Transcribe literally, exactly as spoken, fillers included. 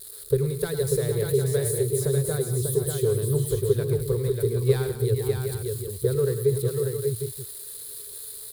Per un'Italia seria che investe in sanità e in istruzione, non per quella che promette miliardi a tutti. E allora il venti